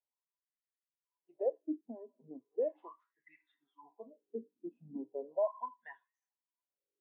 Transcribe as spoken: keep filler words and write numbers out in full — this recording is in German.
Die beste Zeit, um das Wirtschaftsgebiet zu besuchen, ist zwischen November und März.